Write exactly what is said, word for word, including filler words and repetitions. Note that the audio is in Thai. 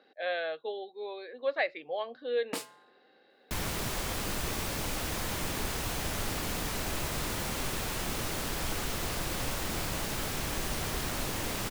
เออกูกูกูใส่สีม่วงขึ้น